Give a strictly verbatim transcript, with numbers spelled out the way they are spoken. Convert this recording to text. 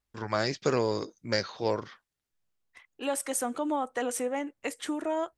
Rumais, pero mejor. Los que son como, te lo sirven, es churro